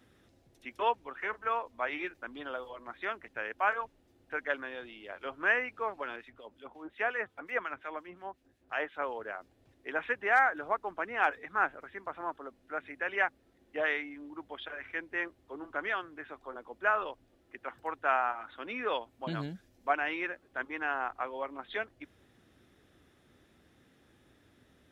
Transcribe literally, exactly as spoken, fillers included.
Chicó, por ejemplo, va a ir también a la gobernación, que está de paro, cerca del mediodía. Los médicos, bueno, de Chicó, los judiciales también van a hacer lo mismo a esa hora. La C T A los va a acompañar. Es más, recién pasamos por la Plaza Italia y hay un grupo ya de gente con un camión de esos con acoplado que transporta sonido. Bueno, uh-huh. van a ir también a, a gobernación y